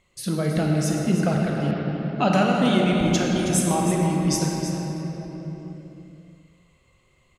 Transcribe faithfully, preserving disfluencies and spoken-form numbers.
सुनवाई टालने से इनकार कर दिया। अदालत ने यह भी पूछा कि इस मामले में यूपी सरकार